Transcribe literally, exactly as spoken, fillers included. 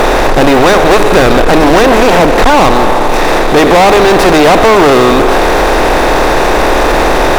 And he went with them, and when he had come, they brought him into the upper room